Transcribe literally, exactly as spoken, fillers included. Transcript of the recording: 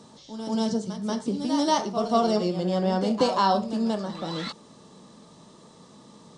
Uno de ellos es Maxi Spínola y por favor bienvenida nuevamente a Austin Bernasconi.